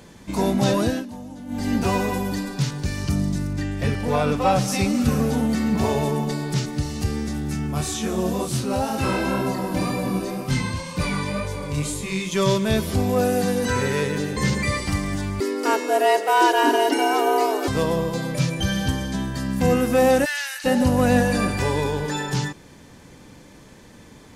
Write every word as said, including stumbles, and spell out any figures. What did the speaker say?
Como el mundo, el cual va sin rumbo, mas yo os la doy. Y si yo me fuere a preparar todo, volveré de nuevo